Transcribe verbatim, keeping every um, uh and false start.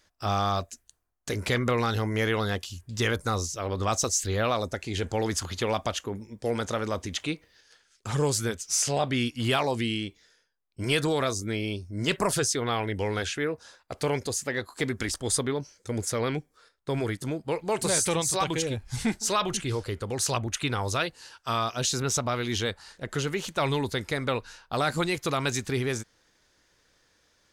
a ten Campbell na ňom mierilo nejakých devätnásť alebo dvadsať striel, ale takých, že polovicu chytil lapačku pol metra vedľa tyčky. Hroznec, slabý, jalový, nedôrazný, neprofesionálny bol Nashville a Toronto sa tak ako keby prispôsobilo tomu celému, tomu rytmu. Bol, bol to ne, slabúčky, slabúčky hokej, to bol slabúčky naozaj. A ešte sme sa bavili, že akože vychytal nulu ten Campbell, ale ako niekto dá medzi tri hviezdy,